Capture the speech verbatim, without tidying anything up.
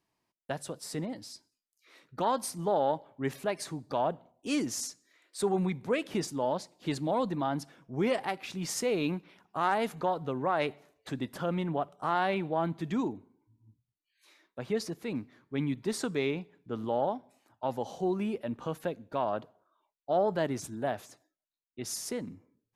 That's what sin is. God's law reflects who God is. So when we break his laws, his moral demands, we're actually saying, I've got the right to determine what I want to do. But here's the thing, when you disobey the law of a holy and perfect God, all that is left is sin.